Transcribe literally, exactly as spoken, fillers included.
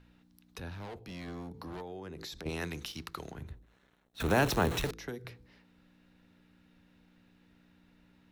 to help you grow and expand and keep going. So that's my tip trick.